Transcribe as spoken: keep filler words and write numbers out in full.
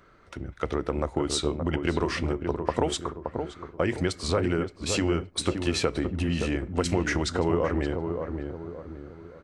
которые там находятся, были переброшены под Покровск, а их место заняли силы сто пятидесятой дивизии восьмой общевойсковой армии.